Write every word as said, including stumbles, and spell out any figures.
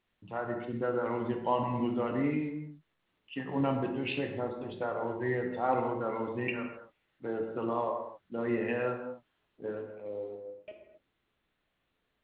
تعریف شده در حوزه قانونگذاری که اونم به دو شکل هستش، در حوزه طرح و در حوزه به اصطلاح لایحه